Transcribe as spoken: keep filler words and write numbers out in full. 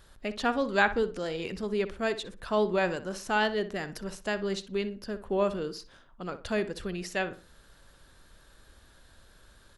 They travelled rapidly until the approach of cold weather decided them to establish winter quarters on October twenty-seventh.